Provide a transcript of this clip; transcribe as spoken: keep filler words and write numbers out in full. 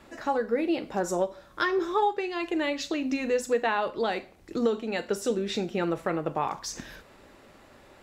The color gradient puzzle, I'm hoping I can actually do this without like looking at the solution key on the front of the box.